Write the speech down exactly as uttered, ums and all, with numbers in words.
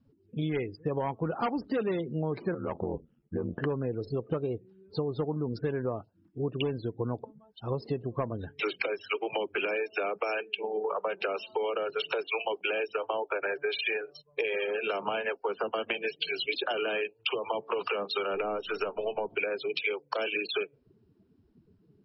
iye siyabonga kakhulu akusitshele ngohlelo lwakho lwemklomelo sizokuthiwa ke sokulungiselelwa ukuthi kwenziwe khonokho akusithethe ukuhamba njani sesiqalisile ukumobilize abantu ama-diaspora sesiqalisile ukumobilize ama-organizations um lamanye course ama-ministries which align to ama-programs wona lawa sizama ukumobilize ukuthi-ke kuqaliswe